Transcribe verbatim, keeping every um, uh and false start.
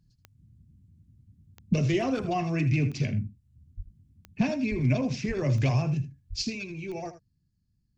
But the other one rebuked him. Have you no fear of God, seeing you are